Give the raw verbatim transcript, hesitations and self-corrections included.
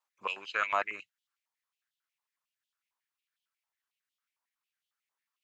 बहू से हमारी